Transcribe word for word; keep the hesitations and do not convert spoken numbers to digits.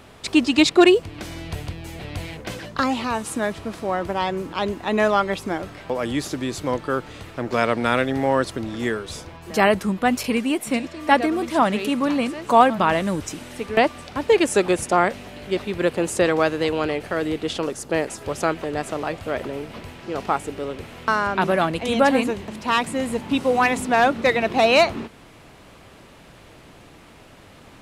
কি জিজ্ঞেস করি? I have smoked before, but I'm, I'm I no longer smoke. Well, I used to be a smoker. I'm glad I'm not anymore. It's been years. যারা ধূমপান ছেড়ে দিয়েছেন তাদের মধ্যে অনেকেই বললেন কর বাড়ানো উচিত। Cigarettes? I think it's a good start. Get people to consider whether they want to incur the additional expense for something that's a life-threatening, you know, possibility. Um, আবার অনেকেই বলেন taxes, if people want to smoke, they're going to pay it.